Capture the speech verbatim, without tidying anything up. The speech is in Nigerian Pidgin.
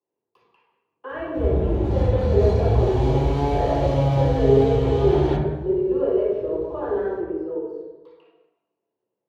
I'm ready to send a selector committee. They do election, come announce the results.